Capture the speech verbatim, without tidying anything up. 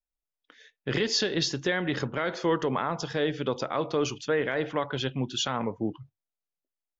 Ritsen is de term die gebruikt wordt om aan te geven dat de auto's op twee rijvlakken zich moeten samenvoegen.